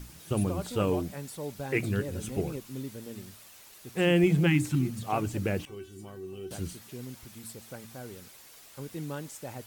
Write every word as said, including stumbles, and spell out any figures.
someone so ignorant in the sport. And he's made some obviously bad choices. Marvin Lewis is German producer Frank Farian. And within months, they had